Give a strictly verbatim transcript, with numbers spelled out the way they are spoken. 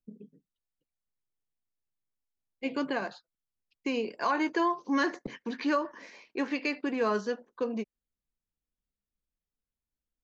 Encontraste? Sim, olha, então, manda- porque eu, eu fiquei curiosa, porque como